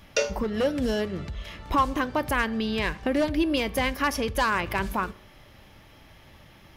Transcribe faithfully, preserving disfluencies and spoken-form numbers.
คุณเรื่องเงินพร้อมทั้งประจานเมียเรื่องที่เมียแจ้งค่าใช้จ่ายการฝาก